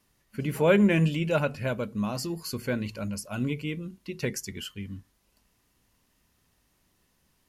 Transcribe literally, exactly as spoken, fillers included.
Für die folgenden Lieder hat Herbert Masuch, sofern nicht anders angegeben, die Texte geschrieben.